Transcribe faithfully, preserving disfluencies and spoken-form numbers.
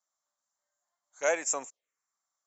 харрисон